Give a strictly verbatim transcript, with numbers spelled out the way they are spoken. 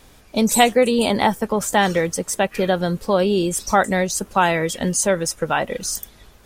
Integrity and ethical standards expected of employees, partners, suppliers, and service providers.